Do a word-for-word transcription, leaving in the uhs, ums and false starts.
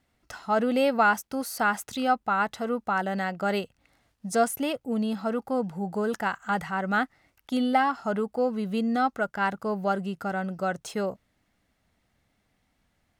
थरूले वास्तुशास्त्रीय पाठहरू पालना गरे जसले उनीहरूको भूगोलका आधारमा किल्लाहरूको विभिन्न प्रकारको वर्गीकरण गर्थ्यो।